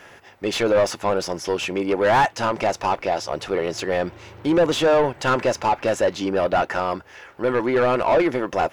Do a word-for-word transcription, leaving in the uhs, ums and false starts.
Make sure they're also following us on social media. We're at Tomcast Podcast on Twitter and Instagram. Email the show, tomcastpodcast at gmail dot com. Remember, we are on all your favorite platforms.